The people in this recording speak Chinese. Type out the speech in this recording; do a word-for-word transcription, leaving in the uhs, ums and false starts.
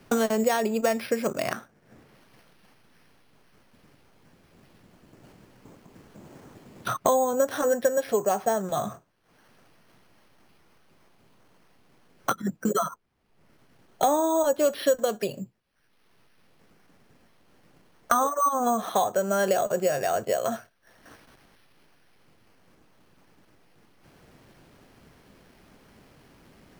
他们家里一般吃什么呀？哦，那他们真的手抓饭吗？哥，哦，就吃的饼。哦，好的呢，了解了解了。